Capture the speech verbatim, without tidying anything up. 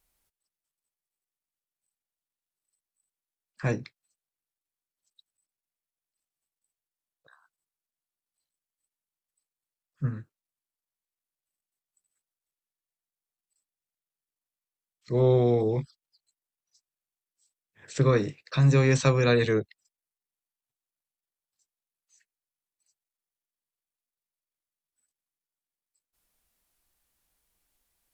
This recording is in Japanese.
はい。うん。おー、すごい。感情揺さぶられる。